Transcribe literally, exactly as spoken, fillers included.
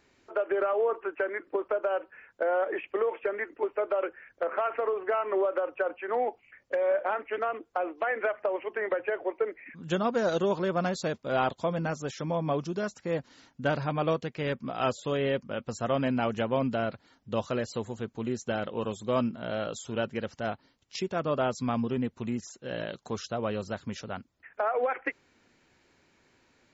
در دیراوت چندین پوسته در اشپلوغ چندین پوسته در خاص روزگان و در چرچینو همچنان از بین رفت توسط این بچه خودتون. جناب روغ لیوانی صاحب، ارقام نزد شما موجود است که در حملاتی که از سوی پسران نوجوان در داخل صفوف پلیس در ارزگان صورت گرفته، چی تعداد از مامورین پلیس کشته و یا زخمی شدند؟ وقتی